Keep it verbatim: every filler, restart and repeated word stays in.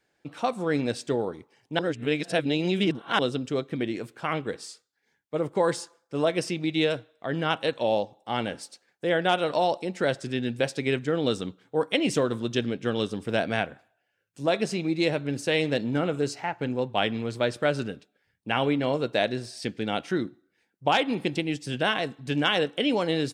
covering the story, not having journalism to a committee of Congress. But of course, the legacy media are not at all honest. They are not at all interested in investigative journalism, or any sort of legitimate journalism for that matter. The legacy media have been saying that none of this happened while Biden was vice president. Now we know that that is simply not true. Biden continues to deny, deny that anyone in his